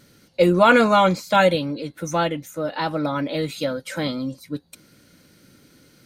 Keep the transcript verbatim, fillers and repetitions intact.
A runaround siding is provided for Avalon Airshow trains with